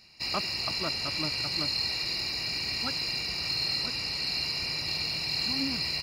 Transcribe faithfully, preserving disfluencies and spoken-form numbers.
Up, up left, up left, up left. What? What? Julian.